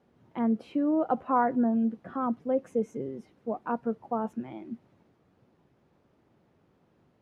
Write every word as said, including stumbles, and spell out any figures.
and two apartment complexes for upperclassmen.